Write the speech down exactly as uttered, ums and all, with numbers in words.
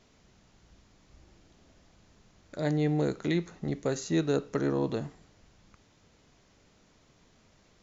аниме клип непоседы от природы